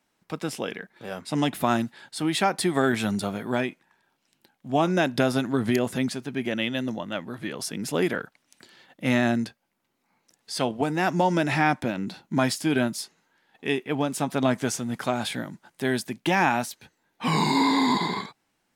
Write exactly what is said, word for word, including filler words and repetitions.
put this later. Yeah. So I'm like, fine. So we shot two versions of it, right? One that doesn't reveal things at the beginning and the one that reveals things later. And so when that moment happened, my students, it, it went something like this in the classroom. There's the gasp.